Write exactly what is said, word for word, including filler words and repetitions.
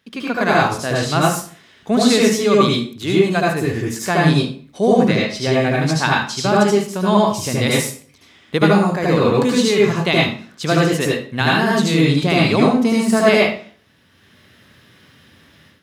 結果からお伝えします。今週水曜日じゅうにがつふつかにホームで試合がありました千葉ジェッツとの一戦です。レバンガ北海道ろくじゅうはちてん、千葉ジェッツななじゅうにてん、よんてん差で